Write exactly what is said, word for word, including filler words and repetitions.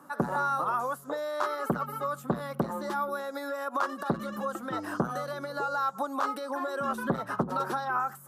house में सब सोच में कैसे आओ एमी वे बनता के पोच में अंधेरे में लाला अपन बन के घूमे रोशनी अपना खाया